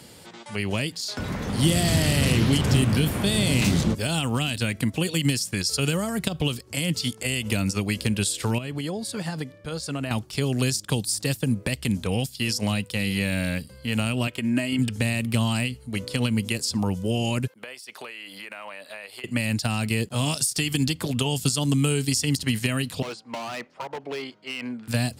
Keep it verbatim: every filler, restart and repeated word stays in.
We wait. Yay, we did the thing. Ah, right, I completely missed this. So there are a couple of anti-air guns that we can destroy. We also have a person on our kill list called Stefan Beckendorf. He's like a, uh, you know, like a named bad guy. We kill him, we get some reward. Basically, you know, a, a hitman target. Oh, Steven Dickeldorf is on the move. He seems to be very close by, probably in that